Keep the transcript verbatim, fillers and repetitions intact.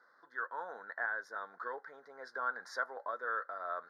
your own, as um, Girl Painting has done, and several other um,